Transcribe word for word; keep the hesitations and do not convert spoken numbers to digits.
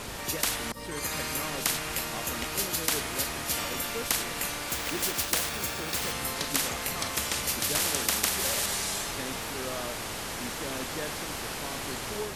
Jet insert technology offering innovative electric-powered first aid. Visit jet insert technology dot com to download it today. Thanks for uh, these uh, Jetsons for sponsoring tour.